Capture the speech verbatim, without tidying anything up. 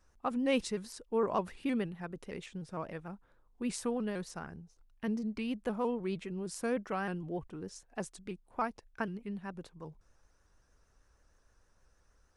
Of natives or of human habitations, however, we saw no signs, and indeed the whole region was so dry and waterless as to be quite uninhabitable.